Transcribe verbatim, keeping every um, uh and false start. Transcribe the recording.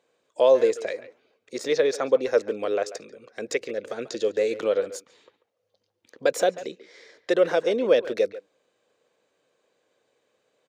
all this time. It's literally somebody has been molesting them and taking advantage of their ignorance. But sadly, they don't have anywhere to get